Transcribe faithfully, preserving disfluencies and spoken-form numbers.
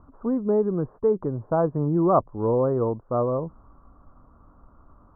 We've made a mistake in sizing you up, Roy, old fellow.